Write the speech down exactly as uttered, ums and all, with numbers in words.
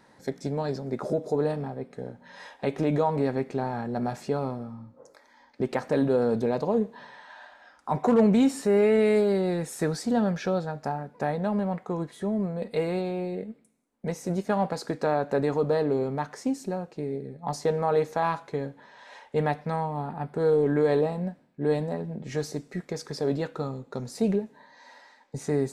Effectivement, ils ont des gros problèmes avec, euh, avec les gangs et avec la, la mafia, euh, les cartels de, de la drogue. En Colombie, c'est aussi la même chose, hein. Tu as, t'as énormément de corruption, mais, et, mais c'est différent parce que tu as, t'as des rebelles marxistes, là, qui est anciennement les FARC et maintenant un peu l'E L N, l'E N L, je sais plus qu'est-ce que ça veut dire comme, comme sigle. C'est